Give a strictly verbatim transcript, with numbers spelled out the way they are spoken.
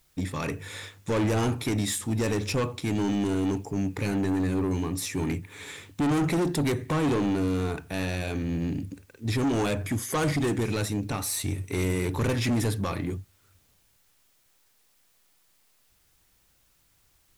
di fare, voglia anche di studiare ciò che non, non comprende nelle loro mansioni. Mi hanno anche detto che Python eh, è, mm, diciamo, è più facile per la sintassi, e correggimi se sbaglio.